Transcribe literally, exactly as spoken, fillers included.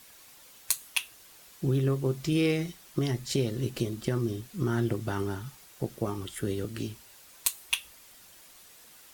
Wi lobo tye me acel I kin jami ma Lubanga okwongo cweyogi.